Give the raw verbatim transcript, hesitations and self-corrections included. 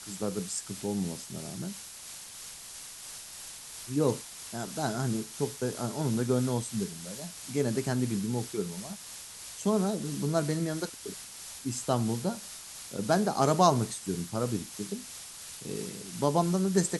Kızlarda bir sıkıntı olmamasına rağmen. Yok. Yani ben hani çok da hani onun da gönlü olsun dedim böyle. Gene de kendi bildiğimi okuyorum ama. Sonra bunlar benim yanımda İstanbul'da. Ben de araba almak istiyorum. Para biriktirdim. Ee, babamdan da destek